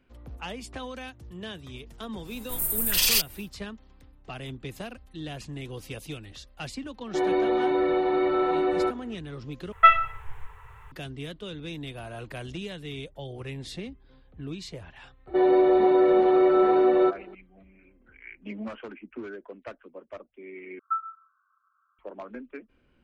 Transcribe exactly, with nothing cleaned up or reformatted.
A esta hora nadie ha movido una sola ficha para empezar las negociaciones. Así lo constataba esta mañana en los micrófonos el candidato del B N G a la alcaldía de Ourense, Luis Seara. No hay ningún, ninguna solicitud de contacto por parte formalmente.